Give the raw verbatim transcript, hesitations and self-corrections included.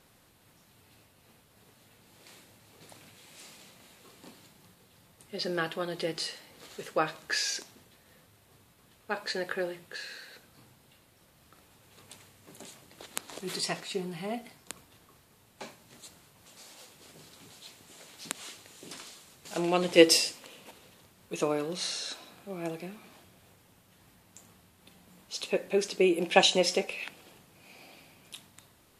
Here's a mad one I did with wax, wax and acrylics. With the texture in the hair. And one I did with oils a while ago. It's supposed to be impressionistic.